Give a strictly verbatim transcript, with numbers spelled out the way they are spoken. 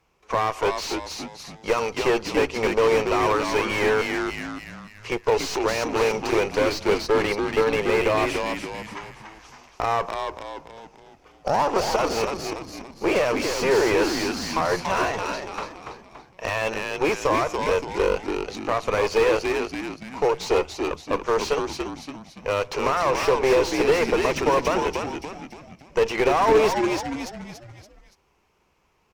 profits, young kids making a million dollars a year, people scrambling to invest with Bernie, Bernie Madoff. Uh, all of a sudden, we have serious hard times. And we thought that, uh, as Prophet Isaiah quotes a, a, a person, uh, tomorrow shall be as today, but much more abundant. That you could always